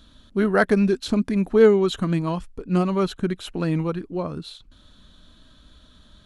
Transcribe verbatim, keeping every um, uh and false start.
We reckoned that something queer was coming off, but none of us could explain what it was.